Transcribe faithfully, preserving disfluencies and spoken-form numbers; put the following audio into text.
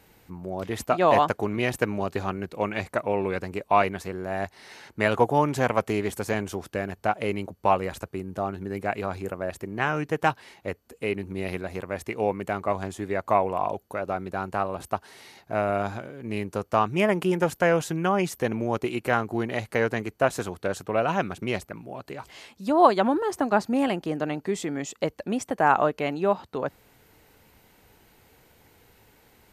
muodista, Joo. että kun miesten muotihan nyt on ehkä ollut jotenkin aina silleen melko konservatiivista sen suhteen, että ei niinku paljasta pintaa nyt mitenkään ihan hirveästi näytetä, että ei nyt miehillä hirveästi ole mitään kauhean syviä kaula-aukkoja tai mitään tällaista, öö, niin tota, mielenkiintoista, jos naisten muoti ikään kuin ehkä jotenkin tässä suhteessa tulee lähemmäs miesten muotia. Joo, ja mun mielestä on myös mielenkiintoinen kysymys, että mistä tämä oikein johtuu,